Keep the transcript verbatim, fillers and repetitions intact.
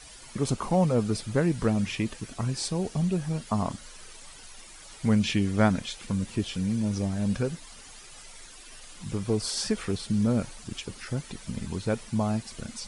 It was a corner of this very brown sheet that I saw under her arm, when she vanished from the kitchen as I entered. The vociferous mirth which attracted me was at my expense.